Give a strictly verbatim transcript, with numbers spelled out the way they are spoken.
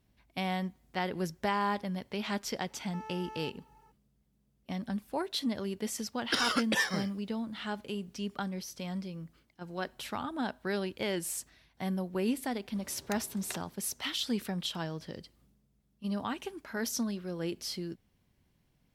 and that it was bad and that they had to attend A A. And unfortunately, this is what happens when we don't have a deep understanding of what trauma really is and the ways that it can express themselves, especially from childhood. You know, I can personally relate to